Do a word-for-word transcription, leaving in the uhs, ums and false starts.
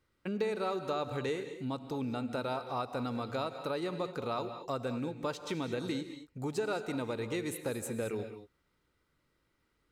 ಖಂಡೇರಾವ್ ದಾಭಡೆ ಮತ್ತು ನಂತರ ಆತನ ಮಗ ತ್ರಯಂಬಕ್ ರಾವ್ ಅದನ್ನು ಪಶ್ಚಿಮದಲ್ಲಿ ಗುಜರಾತಿನವರೆಗೆ ವಿಸ್ತರಿಸಿದರು.